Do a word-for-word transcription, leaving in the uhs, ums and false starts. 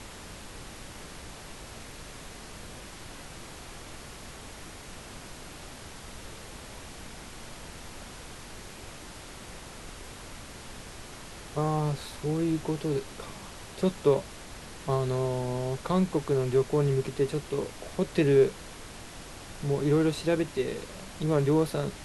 ああ、そういうことか。ちょっと、あのー韓国の旅行に向けてちょっとホテルもいろいろ調べて、今、りょうさん